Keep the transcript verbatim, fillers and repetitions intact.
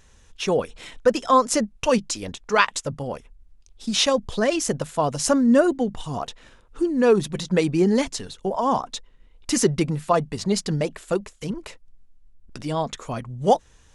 Joy. But the aunt said doity, and drat the boy. He shall play, said the father, some noble part. Who knows but it may be in letters or art? 'Tis a dignified business to make folk think. But the aunt cried, What?